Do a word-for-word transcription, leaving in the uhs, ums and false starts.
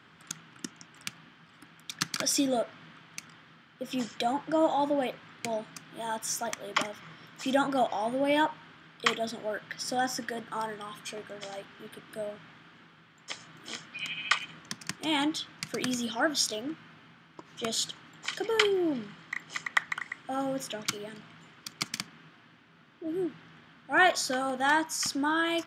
Let's see, look. If you don't go all the way, well, yeah, it's slightly above. If you don't go all the way up, it doesn't work. So that's a good on and off trigger. Like, you could go. And for easy harvesting, just kaboom! Oh, it's dark again. Woohoo! Alright, so that's my